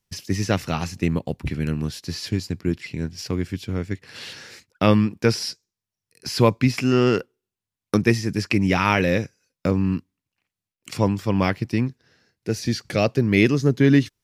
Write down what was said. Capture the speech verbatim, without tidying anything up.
Das, das ist eine Phrase, die man abgewöhnen muss. Das soll jetzt nicht blöd klingen, das sage ich viel zu häufig. Ähm, dass so ein bisschen, und das ist ja das Geniale ähm, von, von Marketing, dass sie es gerade den Mädels natürlich